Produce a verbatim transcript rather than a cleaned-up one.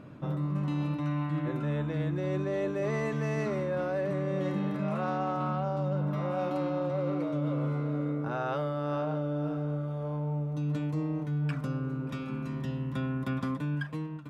ले ले ले ले ले ले आए